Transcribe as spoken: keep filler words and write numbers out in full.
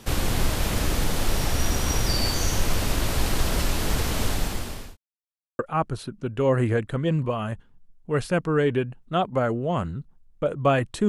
Opposite the door he had come in by were separated not by one, but by two